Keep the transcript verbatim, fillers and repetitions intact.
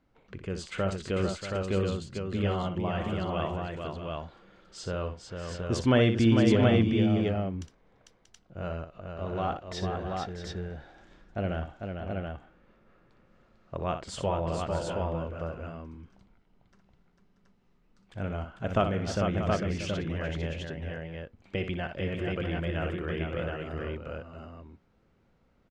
because trust goes trust goes beyond life as well. Life as well. So, so this may be may be um, uh, a lot to, a lot to I don't know I don't know I don't know a lot to swallow, a lot to swallow, but um, I don't know. I thought maybe some of you might be interested in hearing it, interested in hearing it. Maybe not. Everybody may not agree, may not agree, but.